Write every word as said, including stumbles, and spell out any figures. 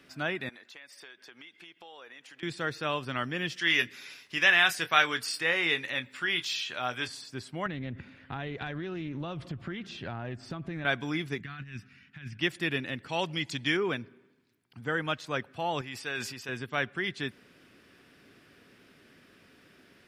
tonight and a chance to, to meet people and introduce ourselves and our ministry. And he then asked if I would stay and, and preach uh, this this morning. And I, I really love to preach. Uh, it's something that I believe that God has, has gifted and, and called me to do. And very much like Paul, he says, he says, if I preach it,